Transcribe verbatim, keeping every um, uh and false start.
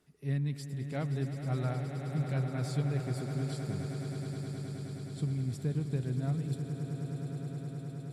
inextricable a la encarnación de Jesucristo. Su ministerio terrenal es